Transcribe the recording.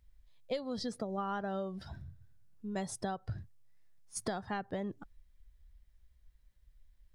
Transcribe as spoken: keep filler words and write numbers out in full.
it was just a lot of messed up stuff happened.